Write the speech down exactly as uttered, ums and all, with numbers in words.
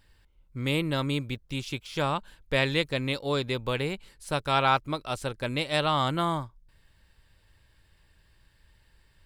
में नमीं वित्ती शिक्षा पैह्‌ले कन्नै होए दे बड़े सकारात्मक असर कन्नै हैरान आं।